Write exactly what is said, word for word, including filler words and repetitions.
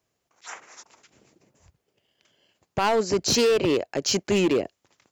пауза черри а четыре